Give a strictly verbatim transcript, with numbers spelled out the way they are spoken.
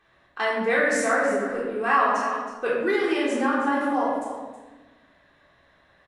I'm very sorry to put you out, but really it is not my fault.